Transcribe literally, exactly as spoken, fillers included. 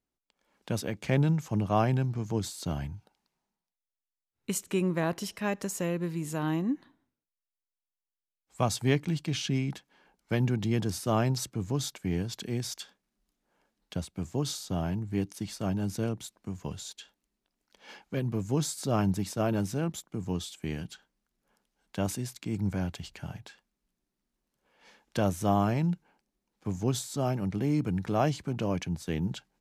Das Erkennen von reinem Bewusstsein. Ist Gegenwärtigkeit dasselbe wie Sein? Was wirklich geschieht, wenn du dir des Seins bewusst wirst, ist, das Bewusstsein wird sich seiner selbst bewusst. Wenn Bewusstsein sich seiner selbst bewusst wird, das ist Gegenwärtigkeit. Da Sein, Bewusstsein und Leben gleichbedeutend sind,